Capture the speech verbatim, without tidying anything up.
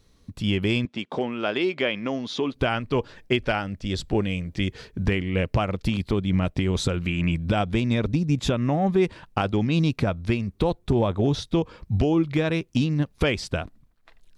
eventi con la Lega e non soltanto, e tanti esponenti del partito di Matteo Salvini. Da venerdì diciannove a domenica ventotto agosto, Bolgare in festa.